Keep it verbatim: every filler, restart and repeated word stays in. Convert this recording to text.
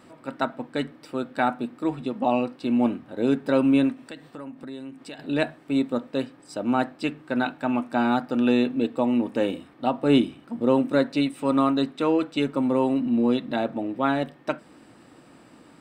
กตับปกิจทวยกาปิกรุยบอลจิมุนหรือเตรเมียนกิจพรมเปรียงจะเละปีปฏิสมาชิกคณะกรรมการตนเลเมกองหนูเตดอปีกำรงประจิโฟนอนได้โจเจียกำรงมวยได้บ่งไว้ตัก